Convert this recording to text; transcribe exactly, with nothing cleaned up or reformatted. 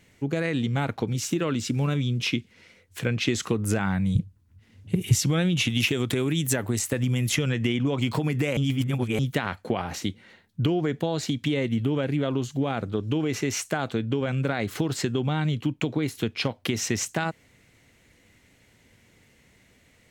Lucarelli, Marco Mistiroli, Simona Vinci, Francesco Zani. E Simona Vinci, dicevo, teorizza questa dimensione dei luoghi come degni di divinità quasi, dove posi i piedi, dove arriva lo sguardo, dove sei stato e dove andrai, forse domani tutto questo è ciò che sei stato.